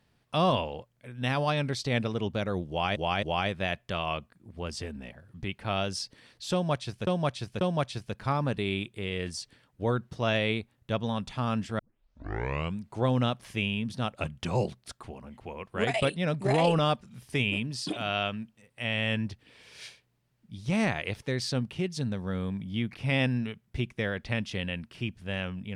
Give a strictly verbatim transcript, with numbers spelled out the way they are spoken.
Oh, now I understand a little better why why why that dog was in there, because so much of the so much of the so much of the comedy is wordplay, double entendre, um, grown-up themes, not adult, quote unquote, right? right but you know, grown-up right. themes, um, and yeah, if there's some kids in the room, you can pique their attention and keep them, you know.